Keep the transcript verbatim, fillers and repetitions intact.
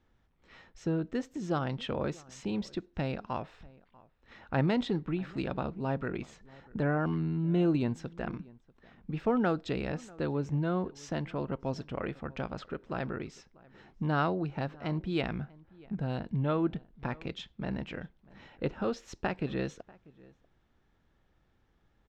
So this design choice seems to pay off. I mentioned briefly about libraries. There are millions of them. Before Node.js, there was no central repository for JavaScript libraries. Now we have N P M, the Node Package Manager. It hosts packages